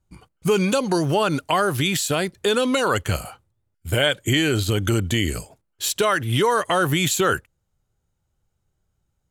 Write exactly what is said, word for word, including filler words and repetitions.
the number one R V site in America. That is a good deal. Start your R V search